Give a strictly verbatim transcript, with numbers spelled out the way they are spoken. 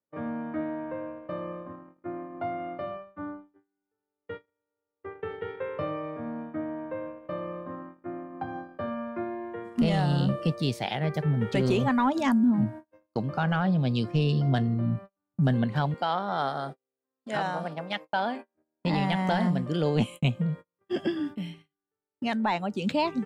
Cái, yeah. cái chia sẻ đó chắc mình chưa. Rồi chỉ có nói với anh không? Cũng có nói nhưng mà nhiều khi mình mình mình không có yeah. không có mình không nhắc tới. Khi à. nhắc tới thì mình cứ lui. Nghe anh bàn qua chuyện khác.